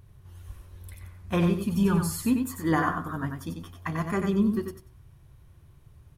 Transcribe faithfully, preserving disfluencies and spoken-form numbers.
Elle étudie ensuite l'art dramatique à l'Académie de